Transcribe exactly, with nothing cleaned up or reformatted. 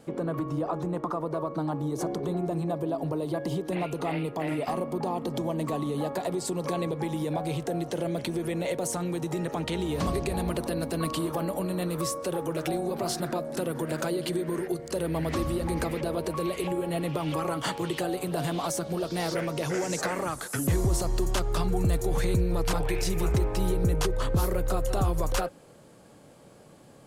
හිතන විදිය අදින්නේ පකවදවත් නම් අඩිය සතුටෙන් ඉඳන් හින වෙලා උඹලා යටි හිතෙන් අද ගන්නේ පලිය අරපු දාට දුවන්නේ ගලිය යක ඇවිසුණුත් ගන්නේ බෙලිය මගේ හිත නිතරම කිව්වේ වෙන්න එපා සංවේදි දින්න පන් කෙලිය මගේ ගැන මට තැන තැන කියවන්න ඕනේ නැනේ විස්තර ගොඩක් ලිව්වා ප්‍රශ්න පත්තර ගොඩක් අය කිව්වේ බොරු උත්තර මම දෙවියන්ගෙන් කවදාවත් ඇදලා එළුවේ නැනේ බං වරන් පොඩි කාලේ ඉඳන් හැම අසක් මුලක් නෑ රම ගැහුවානේ කරක් හෙව්ව සතුටක් හම්බුන්නේ කොහෙන්වත් මගේ ජීවිතේ තියෙන්නේ දුක් බර කතාවක්